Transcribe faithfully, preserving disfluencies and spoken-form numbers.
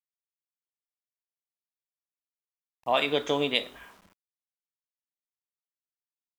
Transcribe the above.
好，一个中一点。